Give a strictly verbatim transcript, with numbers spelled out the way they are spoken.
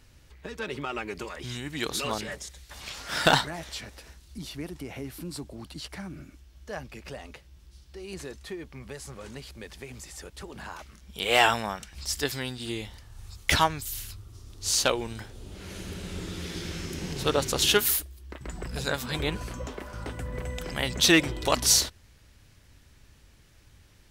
Hält er nicht mal lange durch. Möbius, Los Mann. Jetzt. Ratchet, ich werde dir helfen, so gut ich kann. Danke, Clank. Diese Typen wissen wohl nicht, mit wem sie zu tun haben. Ja, yeah, Mann. Jetzt dürfen wir in die Kampfzone. So, dass das Schiff... Lass einfach hingehen. Meine chilligen Bots.